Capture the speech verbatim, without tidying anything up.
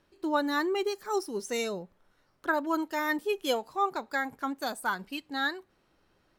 ตัวนั้นไม่ได้เข้าสู่เซลล์กระบวนการที่เกี่ยวข้องกับการกำจัดสารพิษนั้น